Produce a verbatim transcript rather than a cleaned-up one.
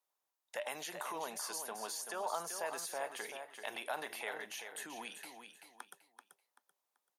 The engine cooling system was still unsatisfactory and the undercarriage too weak.